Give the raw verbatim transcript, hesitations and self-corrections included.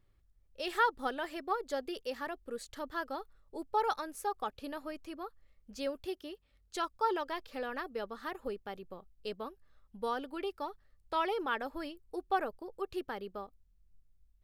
ଏହା ଭଲ ହେବ ଯଦି ଏହାର ପୃଷ୍ଠଭାଗ ଉପର ଅଂଶ କଠିନ ହୋଇଥିବ, ଯେଉଁଠିକି ଚକଲଗା ଖେଳଣା ବ୍ୟବହାର ହୋଇପାରିବ ଏବଂ ବଲ୍‌ଗୁଡ଼ିକ ତଳେ ମାଡ଼ ହୋଇ ଉପରକୁ ଉଠିପାରିବ ।